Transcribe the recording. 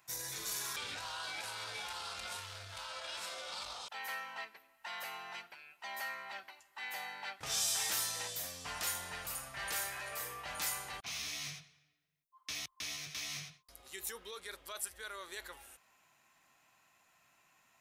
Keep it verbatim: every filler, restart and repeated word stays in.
YouTube-блогер двадцать первого века.